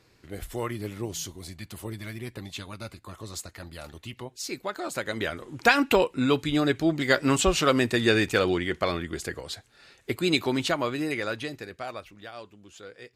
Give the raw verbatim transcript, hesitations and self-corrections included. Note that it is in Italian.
Fuori del rosso, cosiddetto fuori della diretta, mi diceva guardate qualcosa sta cambiando, tipo? Sì, qualcosa sta cambiando. Tanto l'opinione pubblica, non sono solamente gli addetti ai lavori che parlano di queste cose, e quindi cominciamo a vedere che la gente ne parla sugli autobus e